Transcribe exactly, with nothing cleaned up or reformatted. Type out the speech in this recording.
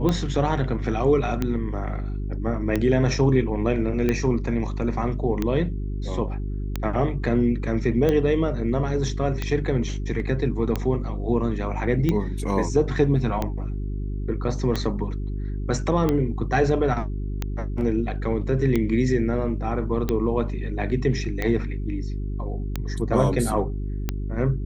بص بصراحة أنا كان في الأول قبل ما ما ما يجي لي أنا شغلي الأونلاين، لأن أنا لي شغل تاني مختلف عنكم أونلاين اه. الصبح. تمام. كان كان في دماغي دايما إن أنا عايز أشتغل في شركة من شركات الفودافون أو أورنج أو الحاجات دي، اورنج اه. بالذات في خدمة العملاء، في الكاستمر سبورت. بس طبعا كنت عايز أبعد عن عن الأكونتات الإنجليزي، إن أنا أنت عارف برضو لغتي لهجتي مش اللي هي في الإنجليزي، أو مش اه متمكن بالظبط. أوي. فاهم؟